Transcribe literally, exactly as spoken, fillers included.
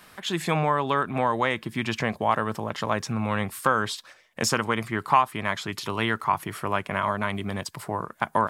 actually feel more alert and more awake if you just drink water with electrolytes in the morning first, instead of waiting for your coffee and actually to delay your coffee for like an hour, ninety minutes before or